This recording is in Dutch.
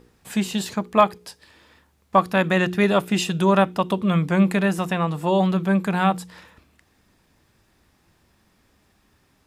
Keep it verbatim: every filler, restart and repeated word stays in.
affiches geplakt. Pak dat je bij de tweede affiche door hebt dat op een bunker is, dat hij naar de volgende bunker gaat.